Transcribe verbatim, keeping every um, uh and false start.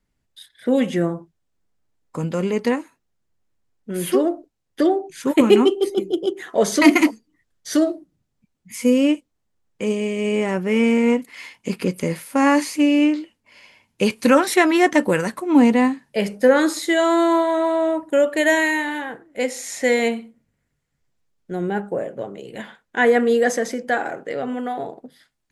Suyo. con dos letras. Mm, Su, ¿Tú? ¿Tú? su, ¿o no? Sí. ¿O su? ¿Su? Sí, eh, a ver, es que este es fácil. Estroncio, amiga, ¿te acuerdas cómo era? Estroncio, creo que era ese. No me acuerdo, amiga. Ay, amiga, se hace tarde, vámonos.